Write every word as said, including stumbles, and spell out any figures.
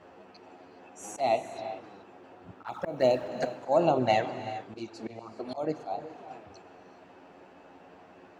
Set. After that, the column name which we want to modify.